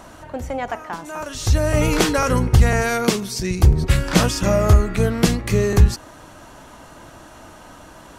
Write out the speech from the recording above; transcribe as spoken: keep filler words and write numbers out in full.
consegnato a casa.